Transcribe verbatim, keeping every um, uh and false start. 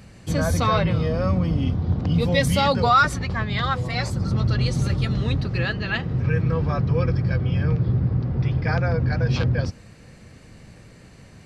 Acessório. E, e o pessoal gosta de caminhão, a festa dos motoristas aqui é muito grande, né? Renovadora de caminhão. Tem cara, cara chapéu.